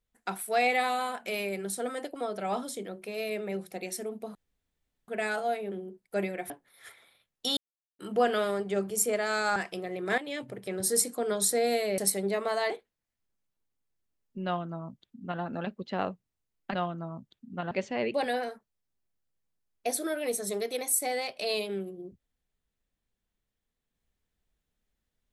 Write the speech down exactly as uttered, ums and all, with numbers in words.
afuera, eh, no solamente como trabajo, sino que me gustaría hacer un posgrado en coreografía. Bueno, yo quisiera en Alemania, porque no sé si conoce la estación llamada. No, no, no la, no la he escuchado. No, no, no la que se dedica. Bueno, es una organización que tiene sede en